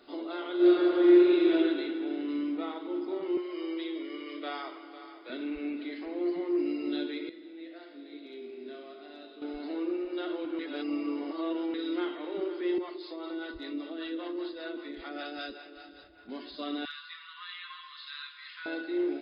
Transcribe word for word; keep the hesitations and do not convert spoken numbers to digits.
محصنات غير مسافحات